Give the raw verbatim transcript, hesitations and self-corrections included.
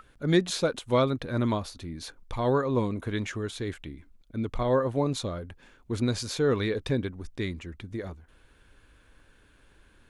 Amid such violent animosities, power alone could ensure safety, and the power of one side was necessarily attended with danger to the other.